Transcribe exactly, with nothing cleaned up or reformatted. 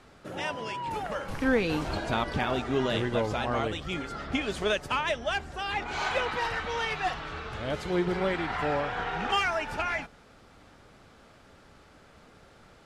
Emily Cooper. Three. Up top, Callie Goulet. Left side, Marley Hughes. Hughes for the tie. Left side. You better believe it. That's what we've been waiting for. Marley ties.